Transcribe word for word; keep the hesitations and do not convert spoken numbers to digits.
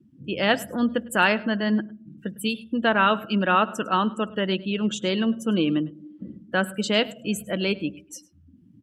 Die Erstunterzeichnenden verzichten darauf, im Rat zur Antwort der Regierung Stellung zu nehmen. Das Geschäft ist erledigt.